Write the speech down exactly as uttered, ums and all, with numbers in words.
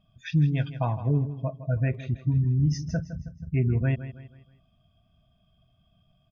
finir par rompre avec les communistes et le ré